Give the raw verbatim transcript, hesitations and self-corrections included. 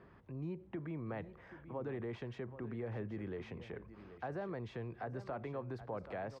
need to be met for the relationship to be a healthy relationship. As I mentioned at the starting of this podcast,